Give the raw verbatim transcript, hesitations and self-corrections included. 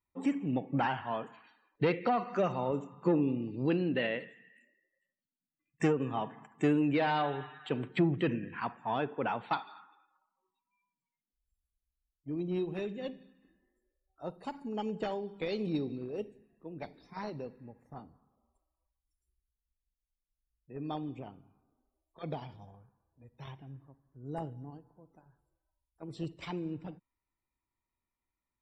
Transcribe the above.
chức một đại hội để có cơ hội cùng huynh đệ tương hợp, tương giao trong chu trình học hỏi của đạo Pháp. Dù nhiều hay ít, ở khắp năm châu kẻ nhiều người ít cũng gặt hái được một phần, để mong rằng có đại hội để ta đóng góp lời nói của ta trong sự thành thật